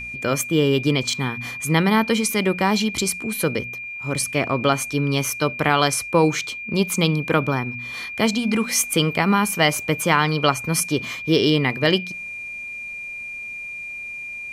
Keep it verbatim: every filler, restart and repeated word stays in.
Bytost je jedinečná. Znamená to, že se dokáží přizpůsobit. Horské oblasti, město, prales, poušť, nic není problém. Každý druh scinka má své speciální vlastnosti, je i jinak veliký.